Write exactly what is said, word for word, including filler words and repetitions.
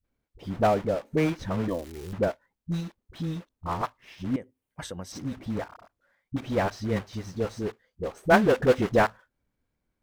提到一个非常有名的 E P R 实验。什么是 E P R？ E P R 实验其实就是有三个科学家